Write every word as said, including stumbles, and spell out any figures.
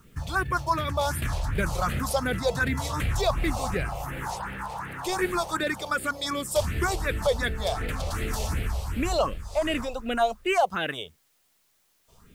lempar bola emas, dan ratusan hadiah dari Milo tiap minggunya. Kirim logo dari kemasan Milo sebanyak-banyaknya. Milo, energi untuk menang tiap hari.